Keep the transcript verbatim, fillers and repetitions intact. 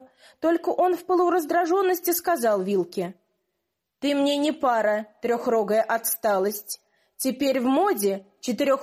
Только он в полураздраженности сказал Вилке: «Ты мне не пара, трехрогая отсталость. Теперь в моде четырех